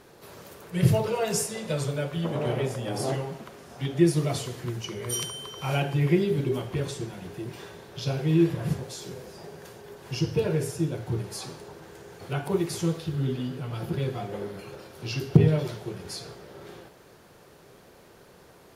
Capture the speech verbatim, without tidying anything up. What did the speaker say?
Mais il faudra ainsi, dans un abîme de résignation, de désolation culturelle, à la dérive de ma personnalité, j'arrive à fonctionner. Je perds ainsi la connexion. La connexion qui me lie à ma vraie valeur. Je perds la connexion.